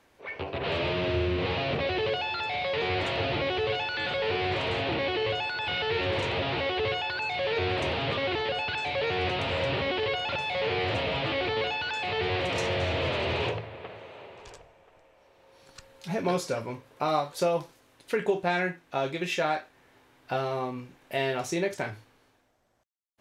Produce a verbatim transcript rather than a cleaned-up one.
I hit most of them. Uh, so, pretty cool pattern. Uh, give it a shot. Um, and I'll see you next time.